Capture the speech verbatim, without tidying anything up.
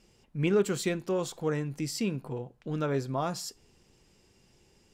mil ochocientos cuarenta y cinco, una vez más,